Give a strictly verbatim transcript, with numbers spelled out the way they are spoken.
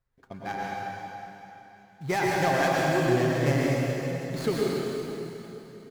come back. Yeah, no, absolutely. And, and so